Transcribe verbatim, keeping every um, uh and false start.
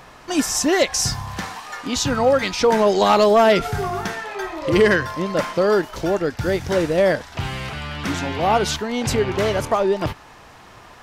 twenty-six. Eastern Oregon showing a lot of life here in the third quarter. Great play there. Using a lot of screens here today. That's probably been the